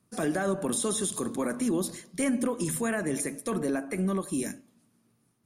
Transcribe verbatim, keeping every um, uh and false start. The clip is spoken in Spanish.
respaldado por socios corporativos dentro y fuera del sector de la tecnología.